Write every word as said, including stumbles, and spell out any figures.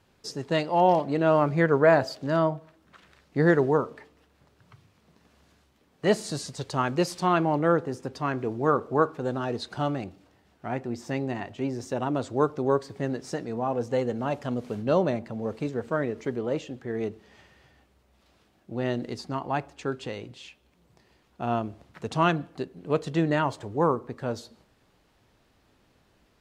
They think, oh, you know, I'm here to rest. No, you're here to work. This is the time. This time on earth is the time to work. Work, for the night is coming. Right? We sing that. Jesus said, I must work the works of him that sent me while it is day. The night cometh when no man can work. He's referring to the tribulation period when it's not like the church age. Um, the time, to, what to do now is to work, because